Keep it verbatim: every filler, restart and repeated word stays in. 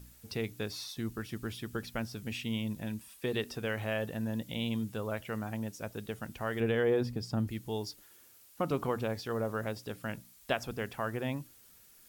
take this super, super, super expensive machine and fit it to their head and then aim the electromagnets at the different targeted areas, because some people's frontal cortex or whatever has different, that's what they're targeting.